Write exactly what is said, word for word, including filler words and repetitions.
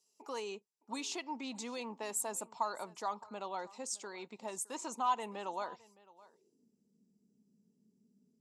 we shouldn't be doing this as a part of drunk Middle-earth history because this is not in Middle-earth.